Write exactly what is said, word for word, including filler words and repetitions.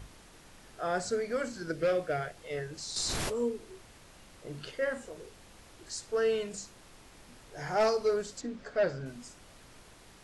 Uh, so he goes to the bell guy and slowly and carefully explains how those two cousins